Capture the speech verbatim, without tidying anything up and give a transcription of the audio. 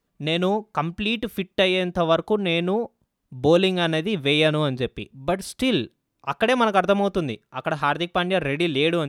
నేను complete fit అయ్యేంత వరకు నేను బౌలింగ్ అనేది వేయను అని చెప్పి. బట్ స్టిల్ అక్కడే మనకు అర్థమవుతుంది అక్కడ హార్దిక్ పాండ్యా రెడీ లేడు అని